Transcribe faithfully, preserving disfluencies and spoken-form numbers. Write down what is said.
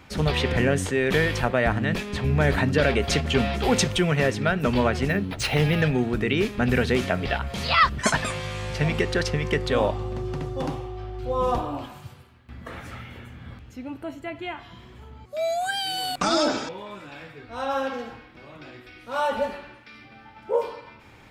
손 없이 밸런스를 잡아야 하는 정말 간절하게 집중 또 집중을 해야지만 넘어가지는 재밌는 무브들이 만들어져 있답니다. 재밌겠죠? 재밌겠죠? 와. 지금부터 시작이야. 아, 아, 아, 아, 아,